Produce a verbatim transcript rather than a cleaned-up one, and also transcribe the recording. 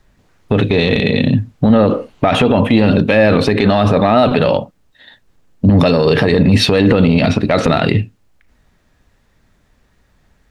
Porque uno, va, yo confío en el perro, sé que no va a hacer nada, pero nunca lo dejaría ni suelto ni acercarse a nadie.